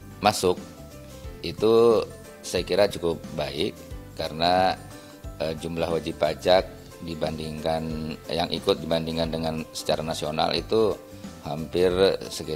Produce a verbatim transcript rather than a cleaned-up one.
masuk itu saya kira cukup baik karena eh, jumlah wajib pajak dibandingkan yang ikut dibandingkan dengan secara nasional itu hampir sekitar